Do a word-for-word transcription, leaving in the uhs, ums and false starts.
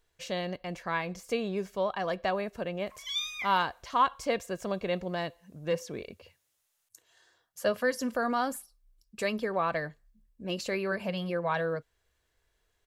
and trying to stay youthful. I like that way of putting it. Uh, top tips that someone could implement this week. So first and foremost, drink your water. Make sure you are hitting your water